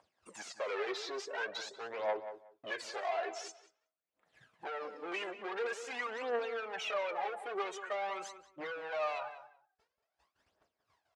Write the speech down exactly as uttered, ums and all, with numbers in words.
discolorations, and just overall lifts her eyes. Well, we, we're going to see you a little later in the show, and hopefully those crowns will, uh,